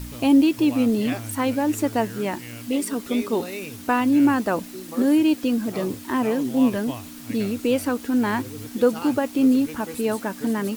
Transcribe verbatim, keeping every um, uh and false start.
N D टि भिनि साइबाल चेटार्जीआ बे सावथुनखौ बानि मादाव नै रेटिं होदों आरो बुंदों दि बे सावथुना डग्गुबातीनि फाफ्लियाव गाखोनानै